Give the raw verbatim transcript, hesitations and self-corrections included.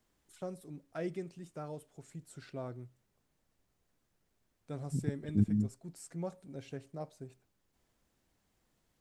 pflanzt, um eigentlich daraus Profit zu schlagen. Dann hast du ja im Endeffekt was Gutes gemacht mit einer schlechten Absicht.